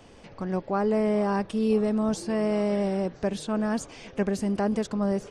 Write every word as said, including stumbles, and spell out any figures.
Con lo cual eh, aquí vemos eh, personas, representantes, como decía,